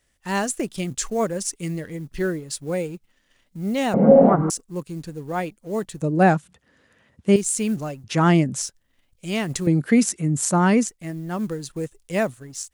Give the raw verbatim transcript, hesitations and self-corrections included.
as they came toward us in their imperious way, never once looking to the right or to the left. They seemed like giants, and to increase in size and numbers with every step.